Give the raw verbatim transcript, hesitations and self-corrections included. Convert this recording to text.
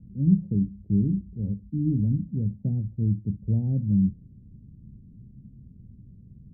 increased to, or even with fat-free deployed when